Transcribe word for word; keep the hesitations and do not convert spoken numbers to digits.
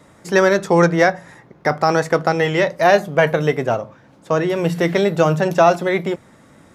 इसलिए मैंने छोड़ दिया, कप्तान वाइस कप्तान नहीं लिया, एज बैटर लेके जा रहा हूँ। सॉरी ये मिस्टेकनली जॉनसन चार्ल्स मेरी टीम